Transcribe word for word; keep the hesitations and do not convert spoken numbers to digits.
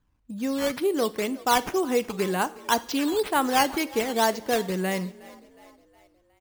Yuezhi लोकनि पाछू हटि गेला आ चीनी साम्राज्य के राज कर देलनि।